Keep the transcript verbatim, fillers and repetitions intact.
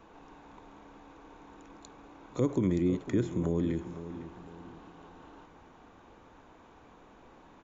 как умереть пес молли